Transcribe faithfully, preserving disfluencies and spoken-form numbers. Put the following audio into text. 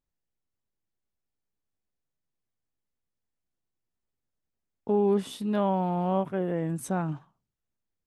Ush, no, qué densa.